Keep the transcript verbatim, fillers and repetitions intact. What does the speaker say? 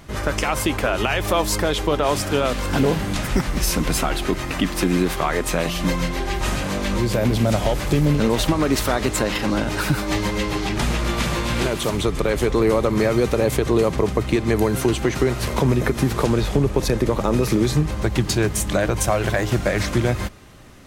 Der Klassiker, live auf Sky Sport Austria. Hallo, bei Salzburg gibt es ja diese Fragezeichen. Das ist eines meiner Hauptthemen. Dann lassen wir mal das Fragezeichen mal. Jetzt haben sie ein Dreivierteljahr oder mehr wie ein Dreivierteljahr propagiert, wir wollen Fußball spielen. Kommunikativ kann man das hundertprozentig auch anders lösen. Da gibt es jetzt leider zahlreiche Beispiele.